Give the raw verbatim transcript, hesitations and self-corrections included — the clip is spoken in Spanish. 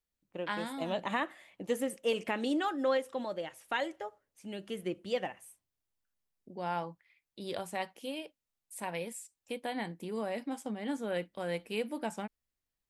Creo que es, además, Ah, ajá. Entonces, el camino no es como de asfalto, sino que es de piedras. wow. Y o sea, ¿qué sabes? ¿Qué tan antiguo es más o menos? ¿O de, o de qué época son?